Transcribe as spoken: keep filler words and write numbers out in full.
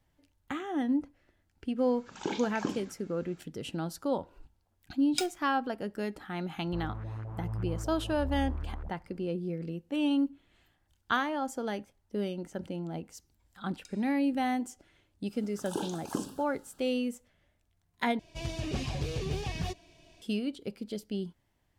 and people who have kids who go to traditional school. And you just have like a good time hanging out. That could be a social event. That could be a yearly thing. I also like doing something like entrepreneur events. You can do something like sports days. And huge, it could just be